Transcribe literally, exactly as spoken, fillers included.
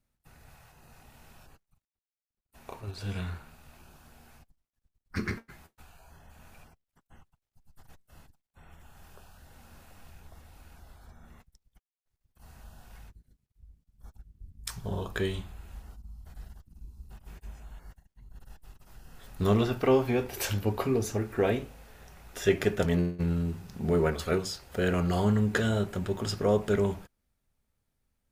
¿Cuál será? Ok. No los he probado, fíjate, tampoco los Far Cry. Sé que también muy buenos juegos, pero no, nunca tampoco los he probado, pero